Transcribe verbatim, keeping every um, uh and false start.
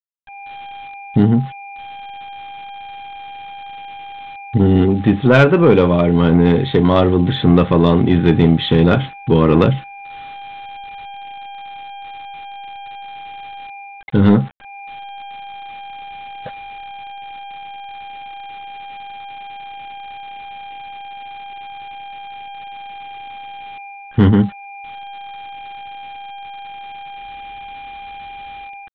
Hı hı. Hmm, dizilerde böyle var mı? Hani şey Marvel dışında falan izlediğim bir şeyler bu aralar. Hı hı. Hı hı.